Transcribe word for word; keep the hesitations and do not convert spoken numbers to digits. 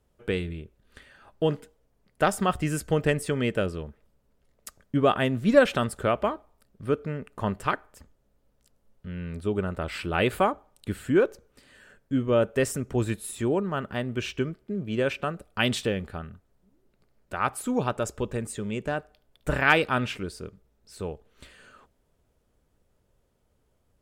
Baby. Und das macht dieses Potentiometer so. Über einen Widerstandskörper wird ein Kontakt, ein sogenannter Schleifer, geführt, über dessen Position man einen bestimmten Widerstand einstellen kann. Dazu hat das Potentiometer drei Anschlüsse. So.